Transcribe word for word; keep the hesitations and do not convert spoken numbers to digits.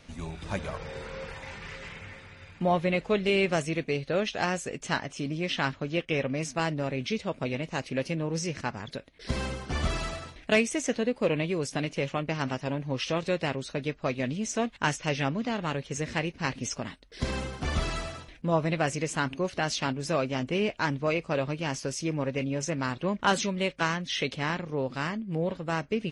معاون کل وزیر بهداشت از تعطیلی شهرهای قرمز و نارنجی تا پایان تعطیلات نوروزی خبر داد. رئیس ستاد کرونای استان تهران به هموطنان هشدار داد در روزهای پایانی سال از تجمع در مراکز خرید پرهیز کنند. معاون وزیر سمت گفت از چند روز آینده انواع کالاهای اساسی مورد نیاز مردم از جمله قند، شکر، روغن، مرغ و به